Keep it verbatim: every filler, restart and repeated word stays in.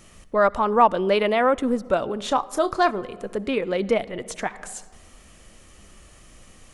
Whereupon Robin laid an arrow to his bow and shot so cleverly that the deer lay dead in its tracks.